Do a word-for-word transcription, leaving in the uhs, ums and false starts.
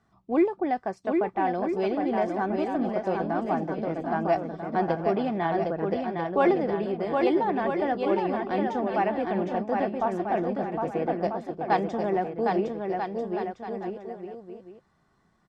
உள்ளுக்குள்ள கஷ்டப்பட்டாலும் வெளியில சந்தோஷ முகத்தோட தான் வாழ்ந்துட்டு இருக்காங்க. அந்த கொடிய நாள் கொடிய நாள் பொழுது விடியுது. எல்லா நாட்களை போலையும் அன்றும் பறவைகளும் சத்தத்தை பசுக்களும் கற்றுக்கிட்டே இருக்கு. கன்றுகளை கன்றுகளை